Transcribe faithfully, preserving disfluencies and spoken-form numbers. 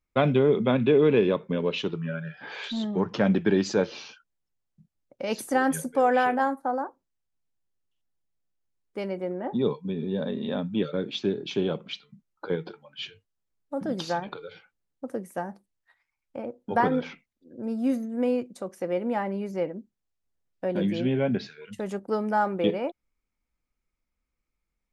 Ben de ben de öyle yapmaya başladım yani. Spor, Hmm. kendi bireysel Ekstrem sporumu yapmaya başladım. sporlardan falan denedin mi? Yok, yani, yani bir ara işte şey yapmıştım. Kaya tırmanışı. O da Bir iki sene güzel. kadar. O da güzel. E, O ben kadar. yüzmeyi çok severim. Yani yüzerim. Ha, Öyle diyeyim. yüzmeyi ben de severim. Çocukluğumdan E, beri.